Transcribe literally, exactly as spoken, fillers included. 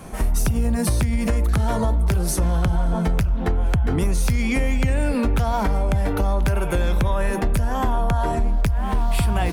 Seni сүйдейт қалап тұрса, мен сүйейін қалай, қалдырды ғой талай.